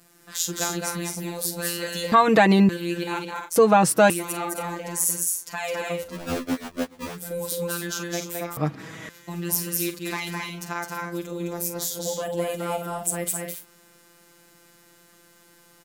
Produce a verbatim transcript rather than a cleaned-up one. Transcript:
Hauen dann in sowas da. Das ist Teil vom fußmannischen Wegfahrer. Und es passiert keinen Tag, wo du was das Oberlehrer seit